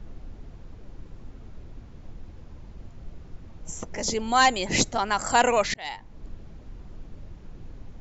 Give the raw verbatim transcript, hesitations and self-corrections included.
Скажи маме, что она хорошая.